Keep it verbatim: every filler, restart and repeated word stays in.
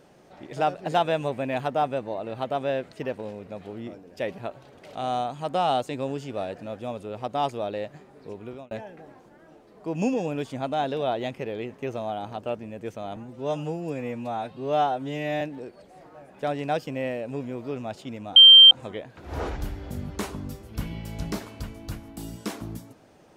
là là về một bên này hạt về bỏ rồi hạt về phía đẹp nó bồi chạy được à hạt sinh không musi vậy nó cho mà rồi hạt rồi là của lúc đó này cô mua một lúc hạt lúc là yang khởi đấy tiêu xong là hạt thì này tiêu xong là cô mua này mà cô miền trong gì nói chuyện này mua nhiều cô mà xin này mà ok